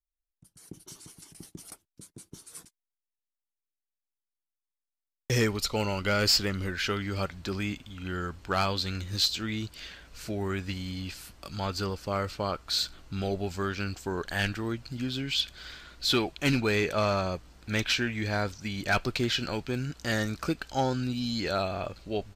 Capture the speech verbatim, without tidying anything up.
Hey, what's going on, guys? Today I'm here to show you how to delete your browsing history for the Mozilla Firefox mobile version for Android users. So anyway, uh, make sure you have the application open and click on the uh, well